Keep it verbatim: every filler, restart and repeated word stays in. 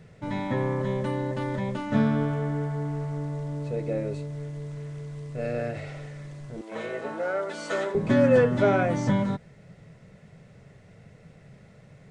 So it goes, uh, I need to know some good advice.